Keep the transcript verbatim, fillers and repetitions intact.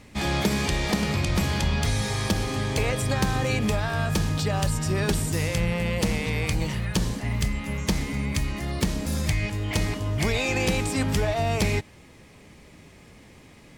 It's not enough just to sing. We need to pray.